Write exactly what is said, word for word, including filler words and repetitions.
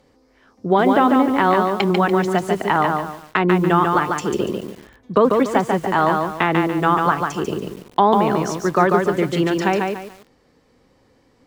One dominant L and one recessive L, and you're not lactating. Both recessive L and you're not lactating. All males, regardless of their genotype,